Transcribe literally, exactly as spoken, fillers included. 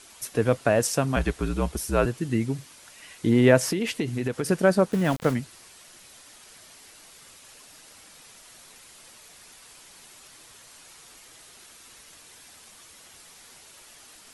Você teve a peça, mas depois eu dou uma pesquisada e te digo. E assiste, e depois você traz sua opinião pra mim.